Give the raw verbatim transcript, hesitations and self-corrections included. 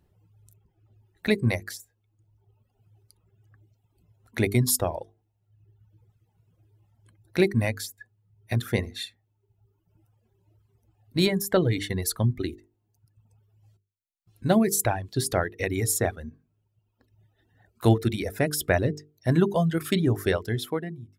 Click Next. Click Install. Click Next and Finish. The installation is complete. Now it's time to start A D S seven. Go to the Effects palette and look under Video Filters for the need.